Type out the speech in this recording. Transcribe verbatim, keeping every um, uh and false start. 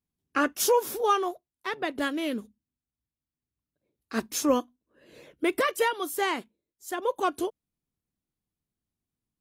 Atrofo no ebedane no. Atro. Me ka che mo se se mo koto